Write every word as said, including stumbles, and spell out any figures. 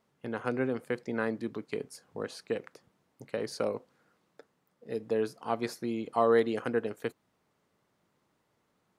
and one hundred fifty-nine duplicates were skipped. Okay, so it, there's obviously already one hundred fifty.